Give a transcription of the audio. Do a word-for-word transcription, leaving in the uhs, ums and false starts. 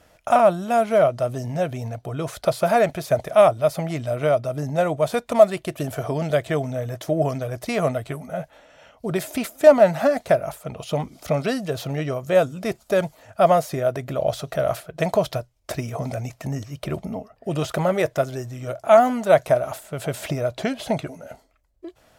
Alla röda viner vinner på att lufta. Så här är en present till alla som gillar röda viner. Oavsett om man dricker ett vin för hundra kronor eller tvåhundra eller trehundra kronor. Och det fiffiga med den här karaffen då, som, från Riedel som ju gör väldigt eh, avancerade glas och karaffer. Den kostar trehundranittionio kronor. Och då ska man veta att Riedel gör andra karaffer för flera tusen kronor.